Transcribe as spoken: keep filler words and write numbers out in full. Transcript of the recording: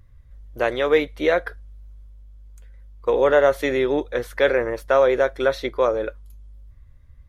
Dañobeitiak gogorarazi digu ezkerren eztabaida klasikoa dela.